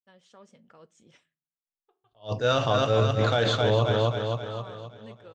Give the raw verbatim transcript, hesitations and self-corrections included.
但稍显高级。好的，好的，你快说。那个